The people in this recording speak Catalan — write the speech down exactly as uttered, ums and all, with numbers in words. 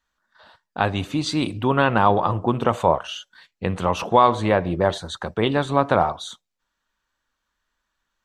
Edifici d'una nau amb contraforts, entre els quals hi ha diverses capelles laterals.